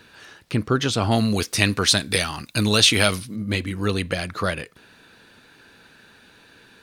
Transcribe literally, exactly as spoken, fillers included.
can purchase a home with ten percent down, unless you have maybe really bad credit.